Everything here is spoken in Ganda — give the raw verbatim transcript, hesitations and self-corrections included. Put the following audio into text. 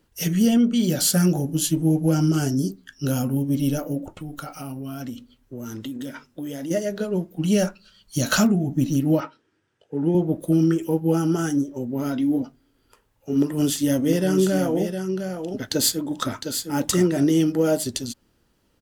Ebyembi yasanga obuzibu obw'amaanyi ng'aluubirira okutuuka awaali Wandiga gwe yali ayagala okulya yakaluubirirwa olw'obukuumi obw'amaanyi obwaliwo. Omulunzi yabeeranga awo nga taseguka ate nga n'embwa ze